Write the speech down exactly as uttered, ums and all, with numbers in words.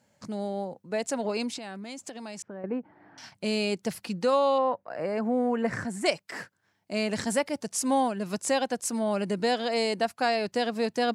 אנחנו בעצם רואים שהמיינסטרים הישראלי, תפקידו הוא לחזק, לחזק את עצמו, לבצר את עצמו, לדבר דווקא יותר ויותר